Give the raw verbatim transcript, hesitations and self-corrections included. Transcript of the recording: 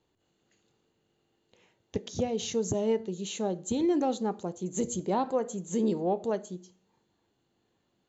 Так я еще за это еще отдельно должна платить, за тебя платить, за него платить.